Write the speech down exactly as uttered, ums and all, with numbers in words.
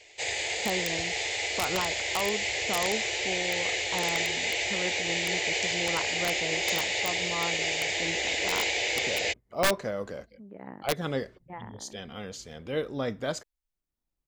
Tailoring, but like old soul for um, Caribbean music is more like reggae, so like Bob Marley and things like that. Okay, okay, okay, okay. Yeah. I kind of yeah. understand. I understand. They're like that's